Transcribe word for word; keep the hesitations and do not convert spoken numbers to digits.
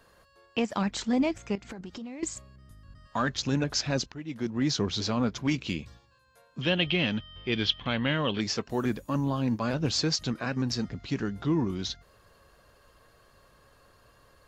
Is Arch Linux good for beginners? Arch Linux has pretty good resources on its wiki. Then again, it is primarily supported online by other system admins and computer gurus.